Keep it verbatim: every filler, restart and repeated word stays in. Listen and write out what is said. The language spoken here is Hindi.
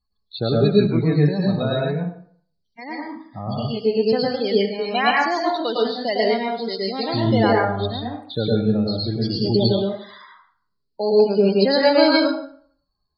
चलो बिल्कुल खेलते हैं, मजा आएगा। मैं आपसे कुछ क्वेश्चन पहले मैं पूछ लेती हूँ ना, फिर आप पूछना। चलो चलो ओके चलो